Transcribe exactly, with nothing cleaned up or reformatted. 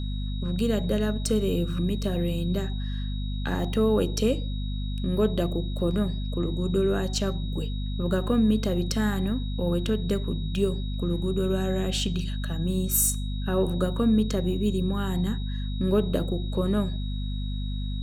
vugira ddala butereevu mita lwenda ate owete ng'odda ku kkono ku luguudo lwa Kyaggwe. Vugako mita bitaano owete odde ku ddyo ku luguudo lwa Rashid Kamiisi. Awo vugako mita bibiri mwana ng'odda ku kkono